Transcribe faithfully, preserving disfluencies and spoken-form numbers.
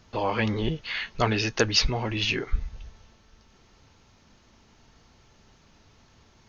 régner dans les établissements religieux.